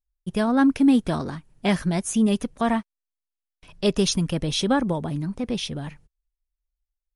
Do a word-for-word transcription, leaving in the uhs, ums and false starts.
әйтә алам, кем әйтә ала? Әхмәт, син әйтеп кара. Әтәшнең кәпәше бар, бабайның тәпәше бар.